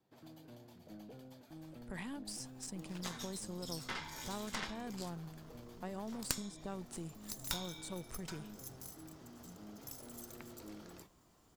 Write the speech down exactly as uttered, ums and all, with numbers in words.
Perhaps sinking my voice a little, thou'rt a bad one. I almost misdoubt thee, thou'rt so pretty.